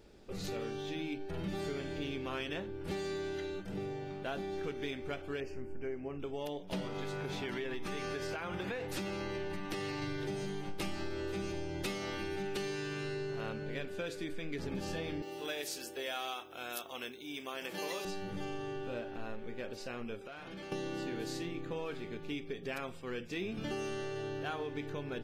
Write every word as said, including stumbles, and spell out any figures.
So G to an E minor. That could be in preparation for doing Wonderwall, or just because she really digs the sound of it. Um, again, first two fingers in the same place as they are uh, on an E minor chord, but um, we get the sound of that. To a C chord, you could keep it down for a D. That will become a